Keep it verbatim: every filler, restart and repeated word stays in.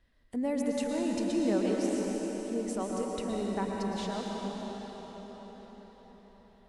And there's the tray, did you notice? He exulted, turning back to the shelf.